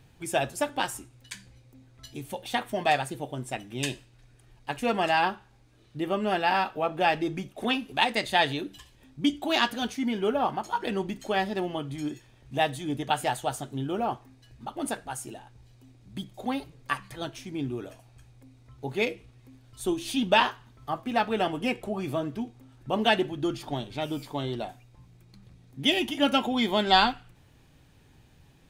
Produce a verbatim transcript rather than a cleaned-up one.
Oui, ça, tout ça qui passe. Il faut, chaque fois, il faut qu'on ça gagne. Actuellement, là, devant nous, là, on va regarder Bitcoin, il va être chargé. Bitcoin à trente-huit mille dollars. Je me rappelle, nos Bitcoin, à un certain moment, de la durée était passé à soixante mille dollars. Par contre, ça qui passe là. Bitcoin à trente-huit mille dollars. OK? So, Shiba, en pile après, là, il y a un cours, il vend tout. Bon, je regarde pour Dogecoin. J'ai Dogecoin là. Il y a qui quand on cours, il vend là.